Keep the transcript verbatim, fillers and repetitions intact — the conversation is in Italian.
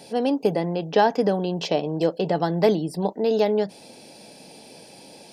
gravemente danneggiate da un incendio e da vandalismo negli anni ottanta.